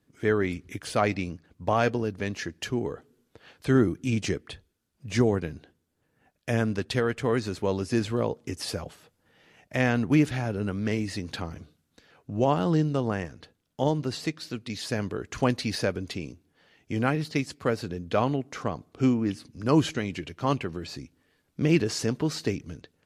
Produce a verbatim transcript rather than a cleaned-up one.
very exciting Bible adventure tour through Egypt, Jordan, and the territories as well as Israel itself. And we've had an amazing time. While in the land, on the sixth of December, twenty seventeen, United States President Donald Trump, who is no stranger to controversy, made a simple statement